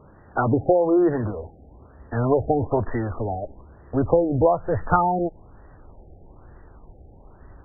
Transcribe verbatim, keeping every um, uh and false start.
uh, before we even do. And we're thankful to you for that. We pray you bless this time.